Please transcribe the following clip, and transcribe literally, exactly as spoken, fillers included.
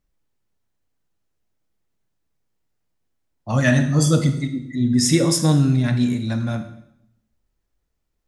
اه يعني انت قصدك ال- ال- البي سي اصلا يعني لما